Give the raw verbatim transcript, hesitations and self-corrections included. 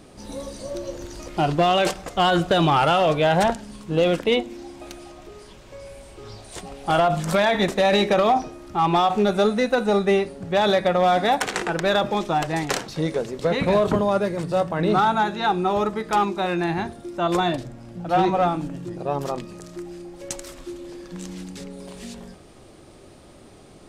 और बालक आज तो हमारा हो गया है। ले बेटी, और अब ब्याह की तैयारी करो। हम आपने जल्दी तो जल्दी ब्याह ले कटवा के और बेरा पहुंचा जाएंगे। ठीक है जी, बैठो और बनवा दे चाह पानी। ना ना जी, हमने और भी काम करने हैं, चलना है। राम राम जी। राम राम जी।